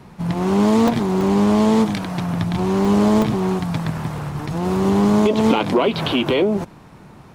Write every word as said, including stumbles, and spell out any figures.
Into flat right, keep in.